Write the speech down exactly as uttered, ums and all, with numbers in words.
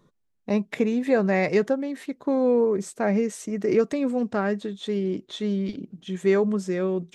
É incrível, né? Eu também fico estarrecida. Eu tenho vontade de, de, de ver o museu